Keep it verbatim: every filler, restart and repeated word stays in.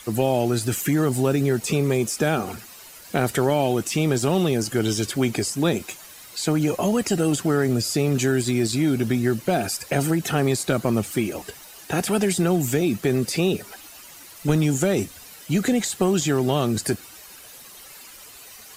of all is the fear of letting your teammates down. After all, a team is only as good as its weakest link, so you owe it to those wearing the same jersey as you to be your best every time you step on the field. That's why there's no vape in team. When you vape, you can expose your lungs to